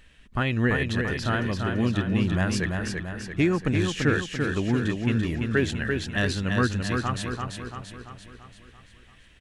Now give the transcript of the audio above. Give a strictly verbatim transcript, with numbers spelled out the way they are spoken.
Pine Ridge, at the time of the Wounded Knee Massacre, he opened his church to the wounded Indian prisoners as an emergency hospital.